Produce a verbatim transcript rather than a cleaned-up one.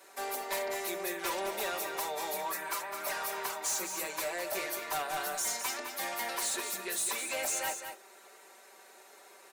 Dímelo, mi amor, sé que hay alguien más, sé que sigues aquí.